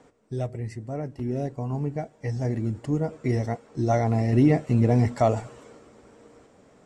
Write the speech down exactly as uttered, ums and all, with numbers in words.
La principal actividad económica es la agricultura y la ganadería en gran escala.